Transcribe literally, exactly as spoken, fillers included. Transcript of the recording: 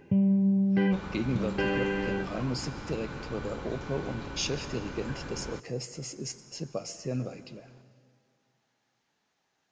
Gegenwärtiger Generalmusikdirektor der Oper und Chefdirigent des Orchesters ist Sebastian Weigle.